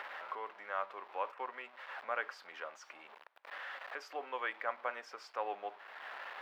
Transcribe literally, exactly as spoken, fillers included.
Koordinátor platformy Marek Smižanský. Heslom novej kampane sa stalo motto